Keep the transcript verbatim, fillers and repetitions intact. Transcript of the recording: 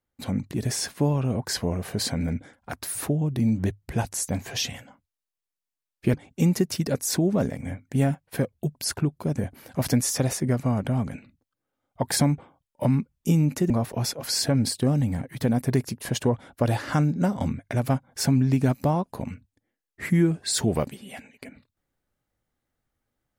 sånn blir det svårare och svårare för sömnen att få din plats den förtjänar. Vi har inte tid att sova längre. Vi är för uppslukade av den stressiga vardagen. Och som om inte gav oss av sömnstörningar utan att riktigt förstå vad det handlar om eller vad som ligger bakom. Hur sover vi egentligen?